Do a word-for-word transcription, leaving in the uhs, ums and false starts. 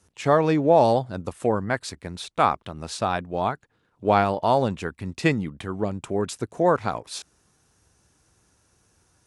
Charlie Wall and the four Mexicans stopped on the sidewalk, while Ollinger continued to run towards the courthouse.